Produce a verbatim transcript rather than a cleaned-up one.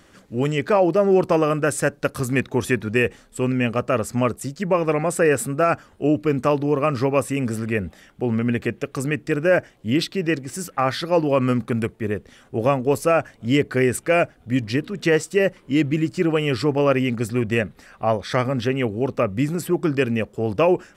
он екі аудан орталығында сәтті қызмет көрсетуде. Сонымен қатар Smart City бағдарламасы аясында Open Талдықорған жобасы енгізілген. Бұл мемлекеттік қызметтерді еш кедергісіз ашық алуға мүмкіндік береді. Оған қоса е ка эс ка бюджет участие и билетирование жобалары енгізілуде. Ал шағын және орта бизнес өкілдеріне қолдау